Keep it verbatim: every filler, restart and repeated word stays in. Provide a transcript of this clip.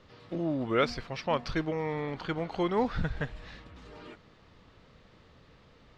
Ouh, bah là c'est franchement un très bon, très bon chrono.